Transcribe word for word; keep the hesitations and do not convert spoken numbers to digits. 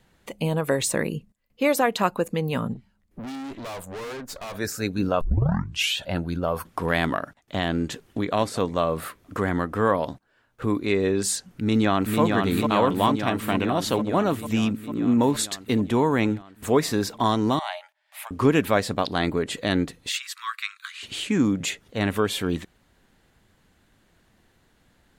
anniversary. Here's our talk with Mignon. We love words. Obviously, we love words, and we love grammar. And we also love Grammar Girl, who is Mignon Fogarty, our longtime friend, and also one of the most enduring voices online for good advice about language. And she's marking a huge anniversary.